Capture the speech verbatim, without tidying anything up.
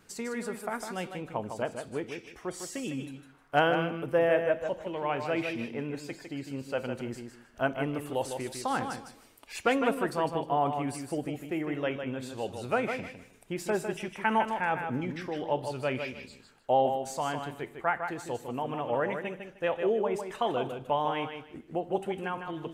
a series of fascinating concepts which precede um, their, their popularization in the sixties and seventies um, in the philosophy of science. Spengler, for example, argues for the theory-latentness of observation. He says that you cannot have neutral observations of scientific practice or phenomena or anything. They are always coloured by what, what we now call the